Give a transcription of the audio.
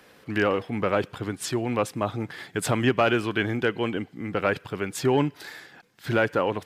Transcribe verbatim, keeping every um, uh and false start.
wir auch im Bereich Prävention was machen. Jetzt haben wir beide so den Hintergrund im, im Bereich Prävention. Vielleicht da auch noch